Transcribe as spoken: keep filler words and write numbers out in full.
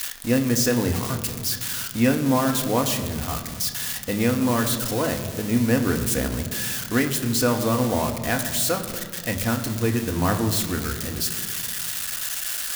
young Miss Emily Hawkins, young Mars Washington Hawkins, and young Mars Clay, the new member of the family, ranged themselves on a log after supper and contemplated the marvelous river and its